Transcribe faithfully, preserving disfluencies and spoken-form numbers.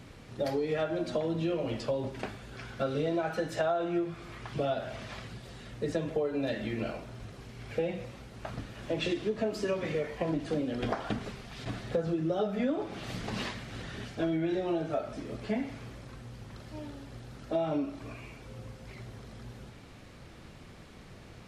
that we haven't told you, and we told Aaliyah not to tell you, but it's important that you know, okay? Actually, you come sit over here in between everyone, because we love you, and we really want to talk to you, okay? Um,